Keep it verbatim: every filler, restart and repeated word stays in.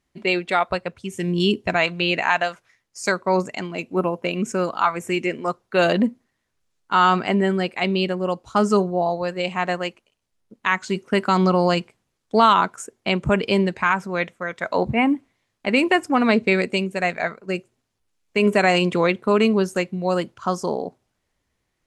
They would drop like a piece of meat that I made out of circles and like little things. So obviously it didn't look good. Um, and then like I made a little puzzle wall where they had to like actually click on little like blocks and put in the password for it to open. I think that's one of my favorite things that I've ever like things that I enjoyed coding was like more like puzzle